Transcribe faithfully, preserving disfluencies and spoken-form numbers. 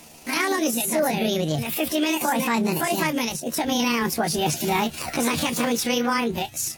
How long is it? So I agree with you. fifty minutes? forty-five minutes. forty-five yeah. minutes. It took me an hour to watch it yesterday because I kept having to rewind bits.